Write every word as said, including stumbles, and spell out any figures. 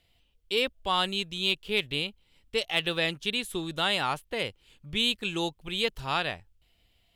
एह् पानी दियें खेढें ते एडवेंचरी सुविधाएं आस्तै बी इक लोकप्रिय थाह्‌र ऐ।